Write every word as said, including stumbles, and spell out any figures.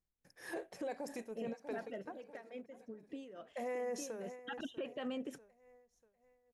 La Constitución es Está perfecta. perfectamente esculpido. ¿Te Eso entiendes? es. Está perfectamente